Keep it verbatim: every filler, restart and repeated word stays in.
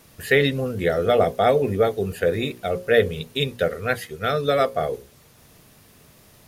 El Consell Mundial de la Pau li va concedir el Premi Internacional de la Pau.